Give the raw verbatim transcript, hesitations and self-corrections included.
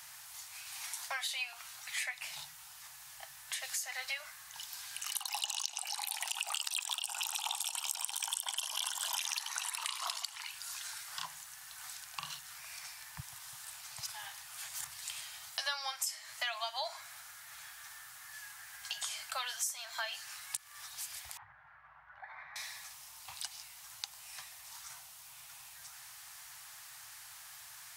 I want to show you a trick, tricks that I do. And then once they're level, they go to the same height.